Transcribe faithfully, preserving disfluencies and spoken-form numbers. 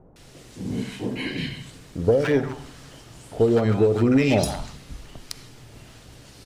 veru kojom gorimo